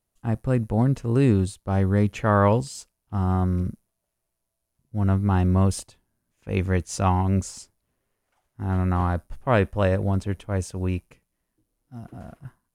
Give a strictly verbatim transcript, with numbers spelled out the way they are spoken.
I played Born to Lose by Ray Charles, um, one of my most favorite songs. I don't know, I probably play it once or twice a week. Uh,